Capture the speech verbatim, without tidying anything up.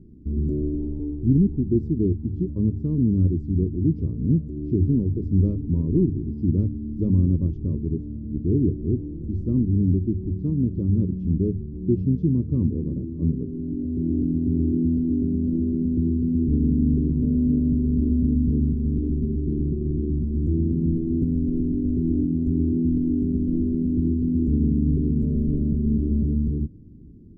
yirmi kubbesi ve iki anıtsal minaresiyle Ulu Cami, şehrin ortasında mağrur duruşuyla zamana baş kaldırır. Bu dev yapı, İslam dinindeki kutsal mekanlar içinde beşinci makam olarak anılır.